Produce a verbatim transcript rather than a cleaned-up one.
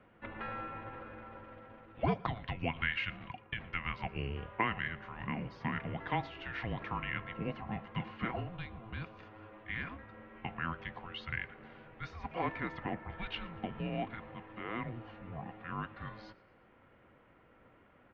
Welcome to One Nation Indivisible. I'm Andrew L. Seidel, a constitutional attorney and the author of The Founding Myth and American Crusade. This is a podcast about religion, the law, and the battle for America's